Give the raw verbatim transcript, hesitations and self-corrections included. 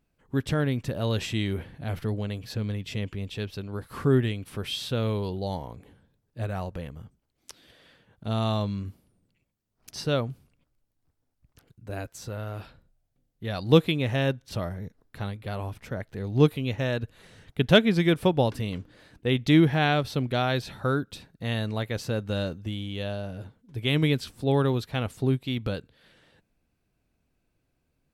returning to L S U after winning so many championships and recruiting for so long at Alabama. Um, so that's, uh, yeah, looking ahead. Sorry, I kind of got off track there. Looking ahead, Kentucky's a good football team. They do have some guys hurt, and like I said, the the uh, the game against Florida was kind of fluky, but